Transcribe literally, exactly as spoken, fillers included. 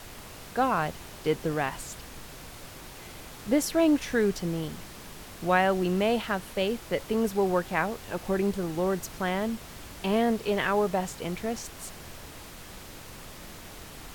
God did the rest. This rang true to me. While we may have faith that things will work out according to the Lord's plan and in our best interests,